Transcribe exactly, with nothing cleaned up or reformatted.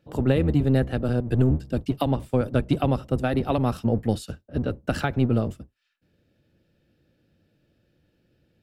problemen die we net hebben benoemd, dat, ik die allemaal voor, dat, ik die allemaal, dat wij die allemaal gaan oplossen. Dat, dat ga ik niet beloven.